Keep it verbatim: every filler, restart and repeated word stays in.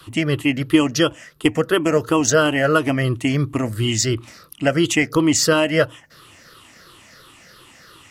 centimetri di pioggia che potrebbero causare allagamenti improvvisi. La vice commissaria